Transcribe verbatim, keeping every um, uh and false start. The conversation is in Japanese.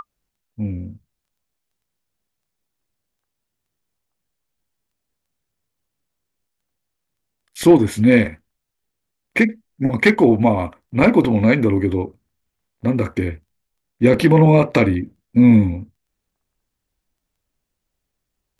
うん。そうですね。け、まあ、結構、まあ、ないこともないんだろうけど、なんだっけ。焼き物があったり、うん。